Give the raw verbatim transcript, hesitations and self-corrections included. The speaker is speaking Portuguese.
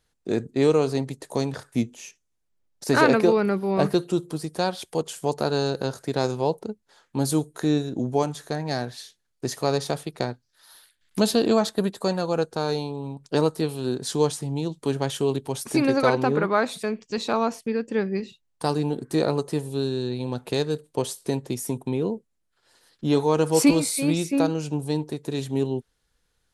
eh, euros em Bitcoin retidos. Ou Ah, seja, na aquele, boa, na boa. aquele que tu depositares, podes voltar a, a retirar de volta, mas o que o bónus que ganhares, tens que lá deixar ficar. Mas eh, eu acho que a Bitcoin agora está em. Ela teve, chegou aos cem mil, depois baixou ali para os Sim, setenta e mas agora tal está para mil. baixo, portanto, deixar lá subir outra vez. Está ali no- te- ela teve em uma queda para os setenta e cinco mil e agora voltou a Sim, sim, subir, está sim. nos noventa e três mil